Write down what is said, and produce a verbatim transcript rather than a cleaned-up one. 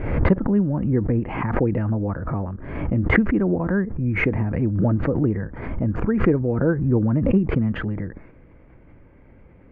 Typically want your bait halfway down the water column. In two feet of water, you should have a one foot leader. In three feet of water, you'll want an eighteen inch leader.